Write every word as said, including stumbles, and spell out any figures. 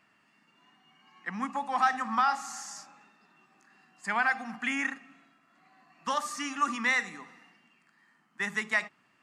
En muy pocos años más se van a cumplir dos siglos y medio desde que aquí